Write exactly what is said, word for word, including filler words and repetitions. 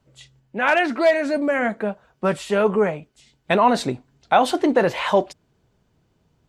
Not as great as America, but so great. And honestly, I also think that it helped